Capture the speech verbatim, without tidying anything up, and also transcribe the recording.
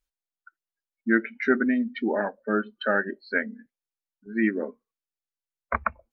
You're contributing to our first target segment, zero.